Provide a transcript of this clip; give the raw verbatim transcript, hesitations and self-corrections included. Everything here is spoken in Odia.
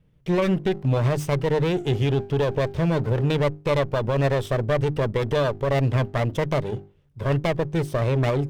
ଆଟଲାଣ୍ଟିକ୍ ମହାସାଗରରେ ଏହି ଋତୁର ପ୍ରଥମ ଘୂର୍ଣ୍ଣିବାତ୍ୟାର ପବନର ସର୍ବାଧିକ ବେଗ ଅପରାହ୍ନ ପାଞ୍ଚଟାରେ ଘଣ୍ଟା ପ୍ରତି ଶହେ ମାଇଲ